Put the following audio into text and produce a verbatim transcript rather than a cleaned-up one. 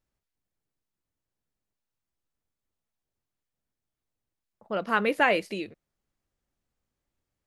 โหระพาไม่ใส่สิ